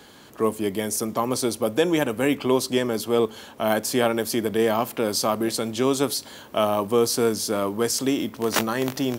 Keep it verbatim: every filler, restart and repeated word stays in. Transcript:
trophy against Saint Thomas's. But then we had a very close game as well uh, at C R N F C the day after. Sabir Saint Joseph's uh, versus uh, Wesley. It was nineteen